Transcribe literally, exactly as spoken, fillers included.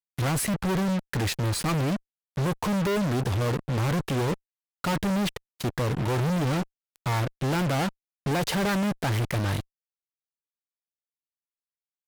রাশিপুরম কৃষ্ণস্বামী লক্ষন্দ নিধর ভারতীয় कार्टूनिस्ट चितर गढ़ुनिया और लांदा लछाड़ा में ताहे कनाई।